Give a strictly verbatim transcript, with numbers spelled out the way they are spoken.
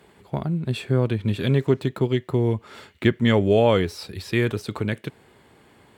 An? Ich höre dich nicht. Eniko Tikoriko, gib mir Voice. Ich sehe, dass du connected